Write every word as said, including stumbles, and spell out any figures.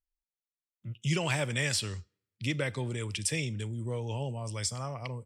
you don't have an answer. Get back over there with your team. And then we roll home. I was like, son, I don't, I don't